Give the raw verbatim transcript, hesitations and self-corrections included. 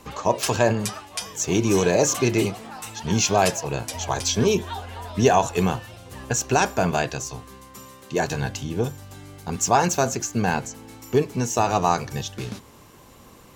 Kopfrennen, C D U oder S P D, Schneeschweiz oder Schweiz-Schnee, wie auch immer. Es bleibt beim Weiter so. Die Alternative? Am zweiundzwanzigsten März Bündnis Sarah Wagenknecht wählen.